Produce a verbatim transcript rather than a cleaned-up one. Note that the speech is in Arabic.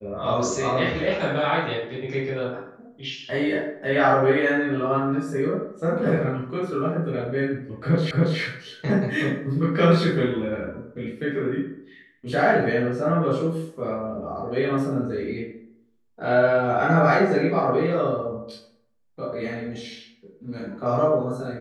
اه بس عرب... احلم احلم بقى عادي يعني، الدنيا كده كده مفيش. اي اي عربيه يعني اللي هو انا نفسي اجيبها. تصدق انا من كتر الواحد غلبان ما بفكرش ما بفكرش في ال... في الفكره دي. مش عارف يعني، بس انا بشوف آه، عربيه مثلا زي ايه. آه انا هبقى عايز اجيب عربيه ك- يعني مش م- كهرباء مثلا.